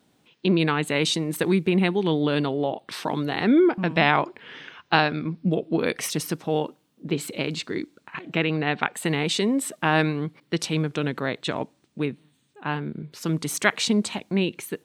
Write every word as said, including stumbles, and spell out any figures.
immunisations that we've been able to learn a lot from them mm. about um, what works to support this age group getting their vaccinations. Um, the team have done a great job with um, some distraction techniques that